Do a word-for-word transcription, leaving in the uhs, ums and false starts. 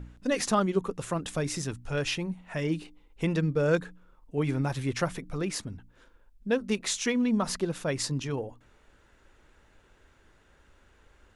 The next time you look at the front faces of Pershing, Haig, Hindenburg, or even that of your traffic policeman, note the extremely muscular face and jaw.